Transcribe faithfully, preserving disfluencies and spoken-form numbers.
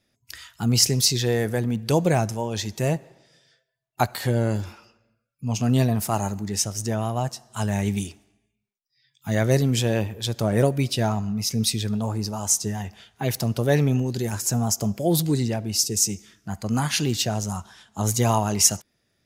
A myslím si, že je veľmi dobré a dôležité, ak možno nielen farár bude sa vzdelávať, ale aj vy. A ja verím, že, že to aj robíte a myslím si, že mnohí z vás ste aj, aj v tomto veľmi múdri a chcem vás tom povzbudiť, aby ste si na to našli čas a, a vzdelávali sa.